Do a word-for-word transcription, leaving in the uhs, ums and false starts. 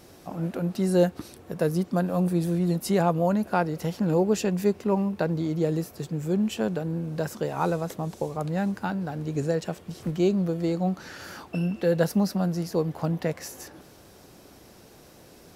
Und, und diese, da sieht man irgendwie so wie eine Ziehharmonika, die technologische Entwicklung, dann die idealistischen Wünsche, dann das Reale, was man programmieren kann, dann die gesellschaftlichen Gegenbewegungen. Und äh, das muss man sich so im Kontext